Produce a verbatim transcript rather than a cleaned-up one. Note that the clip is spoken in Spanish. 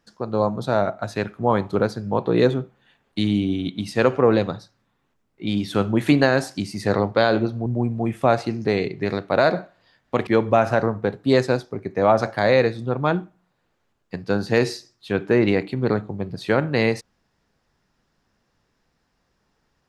cuando vamos a hacer como aventuras en moto y eso, y, y cero problemas. Y son muy finas y si se rompe algo es muy, muy, muy fácil de, de reparar, porque vas a romper piezas, porque te vas a caer, eso es normal. Entonces, yo te diría que mi recomendación es